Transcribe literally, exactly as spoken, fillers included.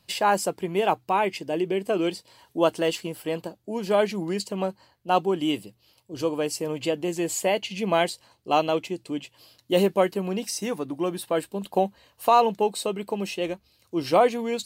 fechar essa primeira parte da Libertadores, o Atlético enfrenta o Jorge Wilstermann na Bolívia. O jogo vai ser no dia dezessete de março, lá na altitude. E a repórter Monique Silva, do Globoesporte ponto com, fala um pouco sobre como chega o Jorge Wilstermann